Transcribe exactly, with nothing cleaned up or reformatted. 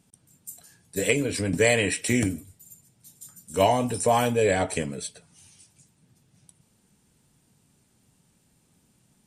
The Englishman vanished too, gone to find the alchemist.